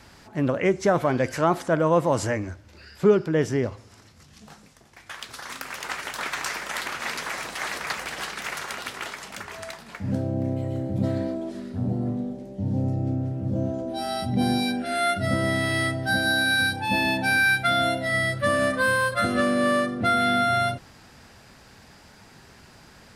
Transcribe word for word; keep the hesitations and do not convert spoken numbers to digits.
En der étient van de Kraft à leur oversengen. Viel plaisir.